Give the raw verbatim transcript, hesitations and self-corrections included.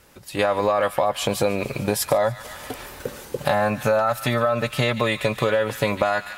You have a lot of options in this car. And uh, after you run the cable, you can put everything back